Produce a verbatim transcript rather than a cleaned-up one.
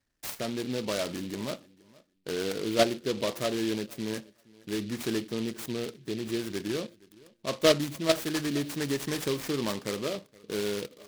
sistemlerine bayağı bilgim var. Ee, özellikle batarya yönetimi ve güç elektronik kısmı beni cezbediyor. Hatta bir üniversiteyle de iletişime geçmeye çalışıyorum Ankara'da. Ee,